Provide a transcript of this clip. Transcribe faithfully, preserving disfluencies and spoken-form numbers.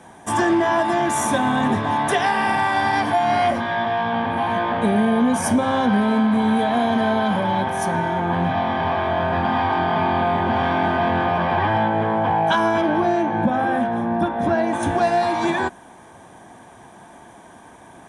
Another Sunday in a small Indiana town. I went by the place where you